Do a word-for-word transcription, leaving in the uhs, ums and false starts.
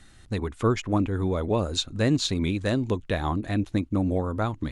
They would first wonder who I was, then see me, then look down and think no more about me.